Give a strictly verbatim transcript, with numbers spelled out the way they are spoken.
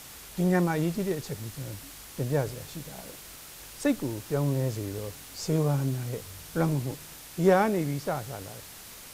ဒီညမှာအရေးကြီးတဲ့အချက်ကိုကျွန်တော်တင်ပြစရာရှိတာလေစိတ်ကိုပြောင်းလဲစေတော့စေဝါနာရဲ့လွှမ်းမိုးမှုဒီဟာနေပြီးစဆလာတယ်